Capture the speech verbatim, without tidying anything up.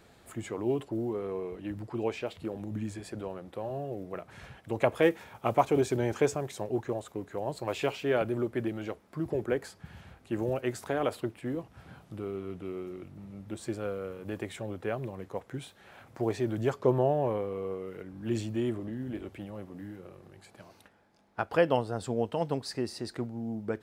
flux sur l'autre, où euh, il y a eu beaucoup de recherches qui ont mobilisé ces deux en même temps. Ou, voilà. Donc après, à partir de ces données très simples qui sont occurrence-co-occurrence, on va chercher à développer des mesures plus complexes qui vont extraire la structure de, de, de ces euh, détections de termes dans les corpus pour essayer de dire comment euh, les idées évoluent, les opinions évoluent, euh, et cetera. Après, dans un second temps, donc c'est ce que vous